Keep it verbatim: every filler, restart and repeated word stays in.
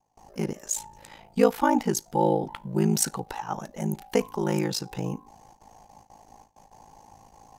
It is. You'll find his bold, whimsical palette and thick layers of paint